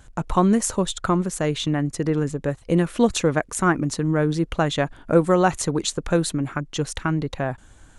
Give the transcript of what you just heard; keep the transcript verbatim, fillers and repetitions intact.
Upon this hushed conversation entered Elizabeth, in a flutter of excitement and rosy pleasure over a letter which the postman had just handed her.